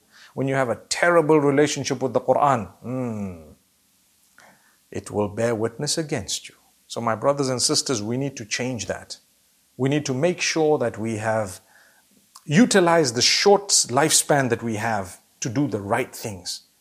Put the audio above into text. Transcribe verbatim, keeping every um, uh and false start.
when you have a terrible relationship with the Quran, mm, it will bear witness against you. So my brothers and sisters, we need to change that. We need to make sure that we have utilized the short lifespan that we have to do the right things.